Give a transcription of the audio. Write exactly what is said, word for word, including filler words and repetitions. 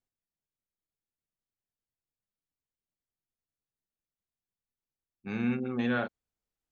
Mm, mira.